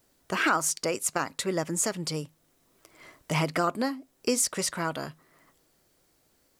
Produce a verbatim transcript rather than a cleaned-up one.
The house dates back to eleven seventy. The head gardener is Chris Crowder.